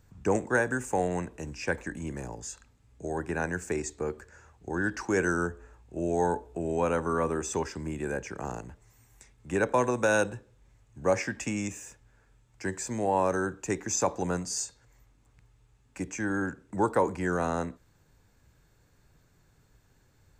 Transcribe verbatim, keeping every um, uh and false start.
Don't grab your phone and check your emails or get on your Facebook or your Twitter or whatever other social media that you're on. Get up out of the bed, brush your teeth, drink some water, take your supplements, get your workout gear on.